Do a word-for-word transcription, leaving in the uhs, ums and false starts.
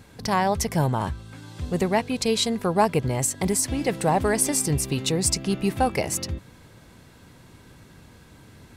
Tile Tacoma. With a reputation for ruggedness and a suite of driver assistance features to keep you focused,